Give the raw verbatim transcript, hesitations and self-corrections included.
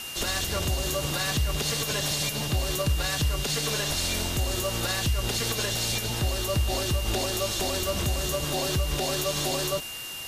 Mash 'em, boy, love mash 'em. Sick of it, it's you, boy, love mash 'em. Sick of it, it's you, boy, love mash 'em. Sick of it, it's you, boy, love, boy, love, boy, love, boy, love, boy, love, boy, love, boy, love, boy, love.